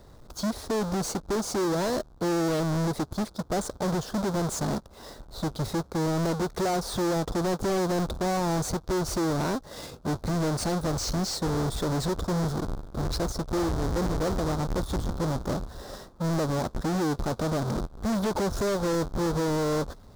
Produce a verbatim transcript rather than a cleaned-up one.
de C P C E un et un effectif qui passe en dessous de vingt-cinq. Ce qui fait qu'on a des classes entre vingt et un et vingt-trois en C P C E un et puis vingt-cinq vingt-six euh, sur les autres niveaux. Donc ça, c'était une bonne nouvelle d'avoir un poste supplémentaire. Nous l'avons appris au printemps dernier. Plus de confort euh, pour euh,